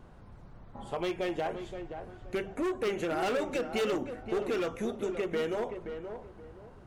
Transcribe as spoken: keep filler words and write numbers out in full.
સમય કઈ જાય, કેટલું ટેન્શન. આલો કે તેલો, ઓકે લખ્યું તું કે બહેનો